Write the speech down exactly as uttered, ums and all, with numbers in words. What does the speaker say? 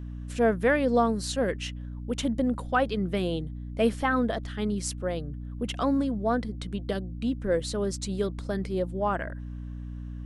After a very long search, which had been quite in vain, they found a tiny spring, which only wanted to be dug deeper so as to yield plenty of water.